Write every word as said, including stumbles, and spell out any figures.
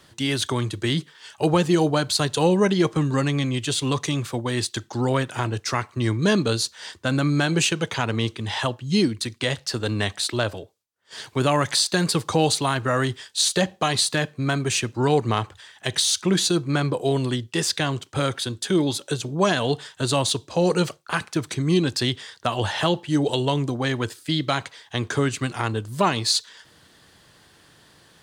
idea is going to be, or whether your website's already up and running and you're just looking for ways to grow it and attract new members, then the Membership Academy can help you to get to the next level. With our extensive course library, step-by-step membership roadmap, exclusive member-only discount perks and tools, as well as our supportive, active community that will help you along the way with feedback, encouragement, and advice,